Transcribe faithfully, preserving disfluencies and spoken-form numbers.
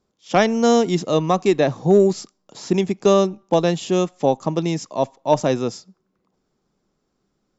China is a market that holds significant potential for companies of all sizes